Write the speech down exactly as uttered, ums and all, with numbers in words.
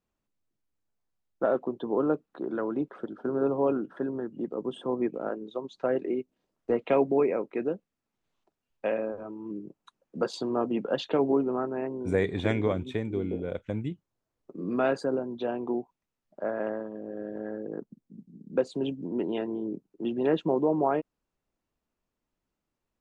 لا كنت بقول لك لو ليك في الفيلم ده، اللي هو الفيلم بيبقى، بص هو بيبقى نظام ستايل ايه، زي كاوبوي او كده. آم، بس ما بيبقاش كاوبوي بمعنى يعني زي جانجو ال- انشيند ال- والافلام دي. مثلا جانجو. آه بس مش ب- يعني مش بيناقش موضوع معين.